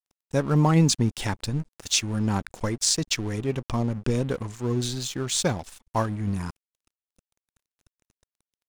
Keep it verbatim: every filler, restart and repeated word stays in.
That reminds me, Captain, that you are not quite situated upon a bed of roses yourself, are you now?"